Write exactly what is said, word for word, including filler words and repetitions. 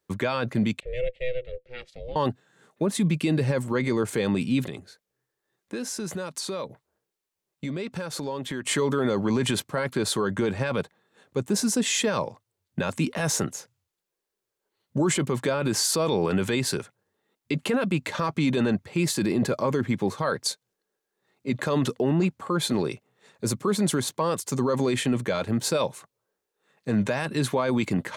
of God can be communicated and passed along once you begin to have regular family evenings. This is not so. You may pass along to your children a religious practice or a good habit, but this is a shell, not the essence. Worship of God is subtle and evasive. It cannot be copied and then pasted into other people's hearts. It comes only personally, as a person's response to the revelation of God Himself. And that is why we can